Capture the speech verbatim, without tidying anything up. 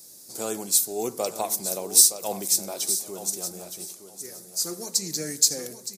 Pelly when he's forward, but apart from that, I'll just I'll mix and match with whoever's down there, I think. Yeah. So what do you do to